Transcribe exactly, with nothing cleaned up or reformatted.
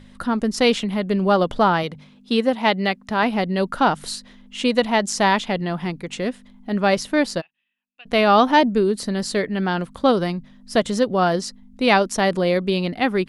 Compensation had been well applied. He that had necktie had no cuffs, she that had sash had no handkerchief, and vice versa. But they all had boots and a certain amount of clothing, such as it was, the outside layer being in every